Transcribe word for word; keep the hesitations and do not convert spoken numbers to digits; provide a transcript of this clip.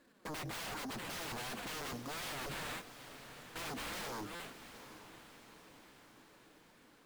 in the garden of the Father, full of grace and truth.